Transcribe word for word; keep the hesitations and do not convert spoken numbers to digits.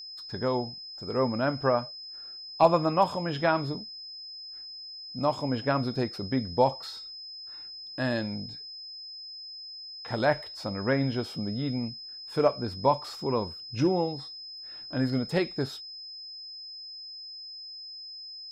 to go to the Roman emperor. Other than Nachum Ish Gamzu. Nachum Ish Gamzu takes a big box and collects and arranges from the Yidden, fill up this box full of jewels, and he's going to take this